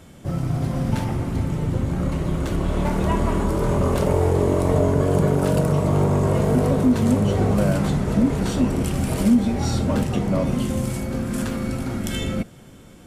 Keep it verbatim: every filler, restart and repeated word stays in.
Smart technology.